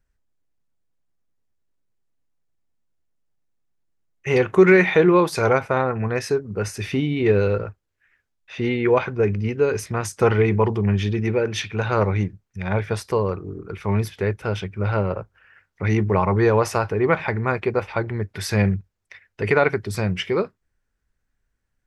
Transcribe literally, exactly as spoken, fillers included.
هي الكوري حلوة وسعرها فعلا مناسب، بس في في واحدة جديدة اسمها ستار راي برضو من جيلي، دي بقى اللي شكلها رهيب. يعني عارف يا اسطى، الفوانيس بتاعتها شكلها رهيب، والعربية واسعة تقريبا، حجمها كده في حجم التوسان. انت كده عارف التوسان مش كده؟